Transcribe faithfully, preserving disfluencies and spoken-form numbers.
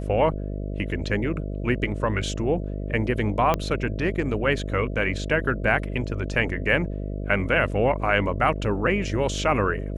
For, he continued, leaping from his stool and giving Bob such a dig in the waistcoat that he staggered back into the tank again, and therefore I am about to raise your salary.